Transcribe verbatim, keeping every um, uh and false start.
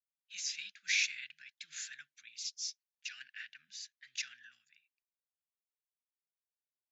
His fate was shared by two fellow priests, John Adams and John Lowe.